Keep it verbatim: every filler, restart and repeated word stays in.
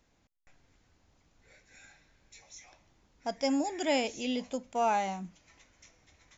а ты мудрая или тупая